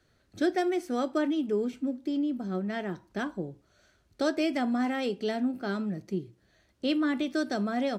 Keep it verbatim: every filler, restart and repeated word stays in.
જો તમે સ્વ પરની દોષ મુક્તિની ભાવના રાખતા હો તો તે તમારા એકલાનું કામ નથી. એ માટે તો તમારે